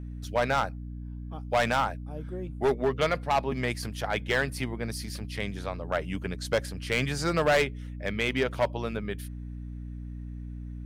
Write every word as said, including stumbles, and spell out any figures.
Why not? Why not? I agree. We're we're gonna probably make some. Ch- I guarantee we're gonna see some changes on the right. You can expect some changes in the right, and maybe a couple in the midfield.